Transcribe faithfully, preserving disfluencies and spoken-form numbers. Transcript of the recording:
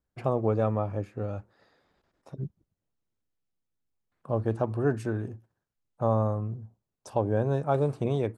上的国家吗？还是它？OK，它不是智利。嗯，草原的阿根廷也